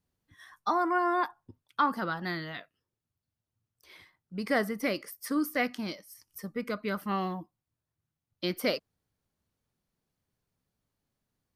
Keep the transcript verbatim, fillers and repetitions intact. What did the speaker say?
Oh no, I don't care about none of that. Because it takes two seconds to pick up your phone and text.